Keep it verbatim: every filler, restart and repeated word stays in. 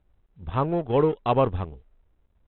ভাঙো, গড়ো, আবার ভাঙো।